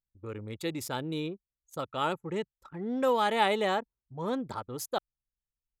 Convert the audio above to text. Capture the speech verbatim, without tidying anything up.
गर्मेच्या दिसांनी सकाळफुडें थंड वारें आयल्यार मन धादोसता.